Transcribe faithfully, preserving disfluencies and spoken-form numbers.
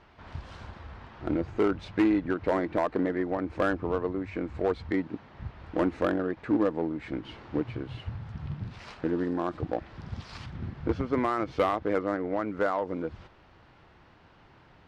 On the third speed, you're only talking maybe one firing per revolution. Fourth speed, one firing every two revolutions, which is pretty remarkable. This is a monosop. It has only one valve in the